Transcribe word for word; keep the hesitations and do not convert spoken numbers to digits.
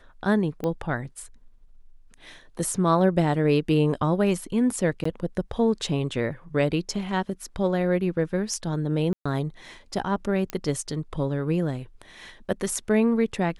unequal parts. The smaller battery being always in circuit with the pole changer, ready to have its polarity reversed on the main line to operate the distant polar relay. But the spring retractor